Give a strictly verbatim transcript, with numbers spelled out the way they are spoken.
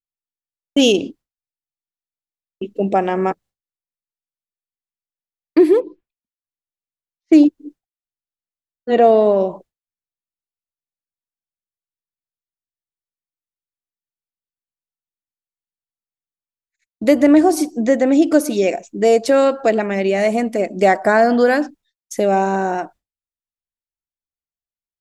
Sí, y con Panamá. Ujú, sí, pero desde México, sí- desde México sí llegas. De hecho, pues la mayoría de gente de acá de Honduras se va